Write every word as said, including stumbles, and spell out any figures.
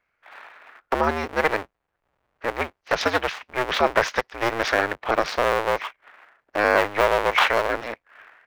Ama hani ne bileyim ya bu ya sadece duygusal destek de değil mesela yani parası olur, e, yol olur, şey olur. Hani